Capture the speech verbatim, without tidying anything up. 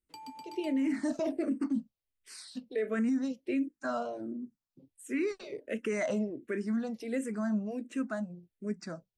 ¿Qué tiene? Le pones distinto. Sí, es que, en- por ejemplo, en Chile se come mucho pan, mucho.